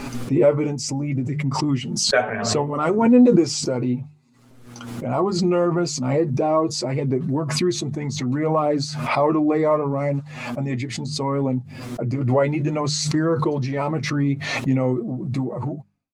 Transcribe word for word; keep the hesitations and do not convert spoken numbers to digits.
the evidence lead to the conclusions. Definitely. So when I went into this study, and I was nervous and I had doubts, I had to work through some things to realize how to lay out Orion on the Egyptian soil. And do, do I need to know spherical geometry? You know, do who,